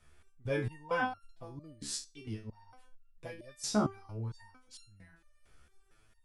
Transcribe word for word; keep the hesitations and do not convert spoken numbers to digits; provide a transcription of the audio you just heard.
Then he laughed, a loose, idiot laugh that yet somehow was half a sneer.